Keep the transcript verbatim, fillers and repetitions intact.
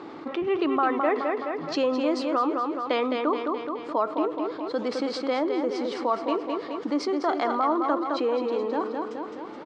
Quantity demanded changes from ten to fourteen. So this is ten, this is fourteen. This is the amount of change in the